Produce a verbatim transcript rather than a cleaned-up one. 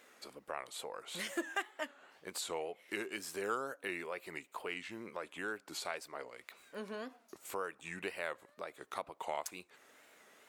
of a brontosaurus. And so, is there a like an equation, like you're the size of my leg, mm-hmm. for you to have like a cup of coffee?